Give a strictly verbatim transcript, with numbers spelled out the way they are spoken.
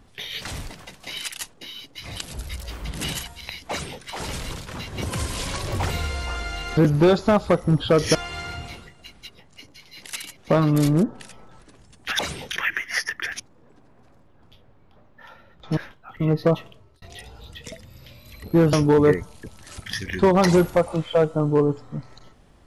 There's no fucking shotgun. Following me. Here's a bullet. two hundred fucking shotgun bullets.